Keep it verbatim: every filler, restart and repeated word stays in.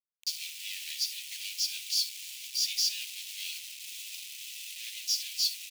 concepts, C SAMP, for instance.